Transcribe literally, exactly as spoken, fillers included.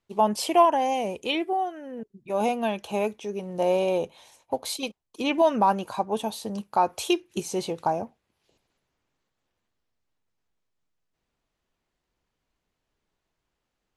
이번 칠월에 일본 여행을 계획 중인데, 혹시 일본 많이 가보셨으니까 팁 있으실까요?